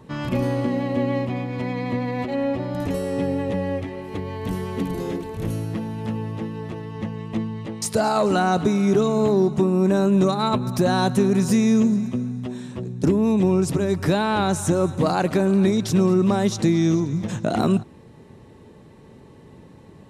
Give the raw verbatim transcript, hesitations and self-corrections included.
Stau birou până noaptea târziu, drumul spre casă parcă nici nu-l mai știu. Am